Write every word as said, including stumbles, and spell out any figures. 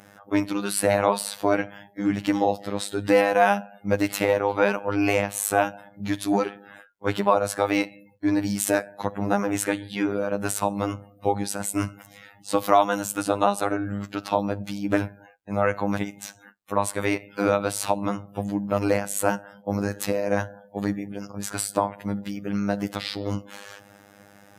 og introdusere oss for ulike måter å studere, meditere over og lese Guds ord. Og ikke bare skal vi undervise kort om det, men vi skal gjøre det sammen på gudstjenesten. Så fra med neste søndag så er det lurt å ta med Bibelen når det kommer hit. For da skal vi øve sammen på hvordan lese og meditere over Bibelen. Og vi skal starte med bibelmeditasjon.